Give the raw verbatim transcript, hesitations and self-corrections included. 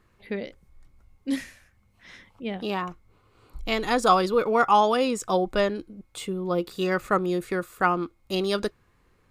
Accurate. Yeah. Yeah. And as always, we're, we're always open to like hear from you if you're from any of the